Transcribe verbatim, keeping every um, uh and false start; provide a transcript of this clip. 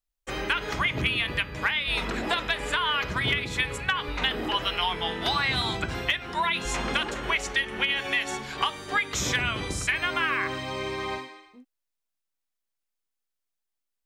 The creepy and depraved, the bizarre creations not meant for the normal world. Embrace the twisted weirdness of Freak Show Cinema!